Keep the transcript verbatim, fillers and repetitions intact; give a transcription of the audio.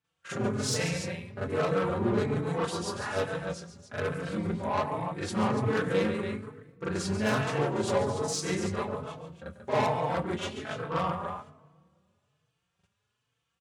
True the same that the other ruling the courses of heaven and of the human body is not a mere vague, but is a natural result of stated knowledge and thought by which he had arrived.